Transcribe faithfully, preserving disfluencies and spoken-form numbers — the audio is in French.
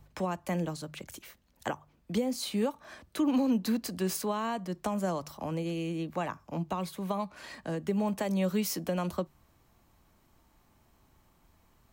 pour atteindre leurs objectifs. Alors, bien sûr, tout le monde doute de soi de temps à autre. On est, voilà, on parle souvent euh, des montagnes russes d'un entrepreneur.